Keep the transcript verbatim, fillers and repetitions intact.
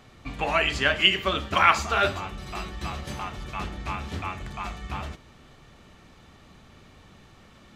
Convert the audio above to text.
Boys, you evil bastard!